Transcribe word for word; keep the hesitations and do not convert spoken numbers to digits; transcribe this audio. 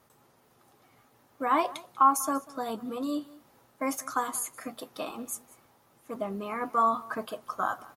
Wright also played many first-class cricket games for the Marylebone Cricket Club.